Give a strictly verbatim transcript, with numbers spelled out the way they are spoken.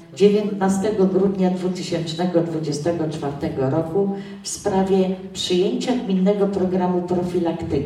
dziewiętnastego grudnia dwa tysiące dwudziestego czwartego roku w sprawie przyjęcia gminnego programu profilaktyki